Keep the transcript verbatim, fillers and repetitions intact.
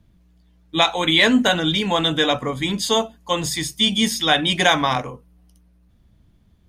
La orientan limon de la provinco konsistigis la Nigra Maro.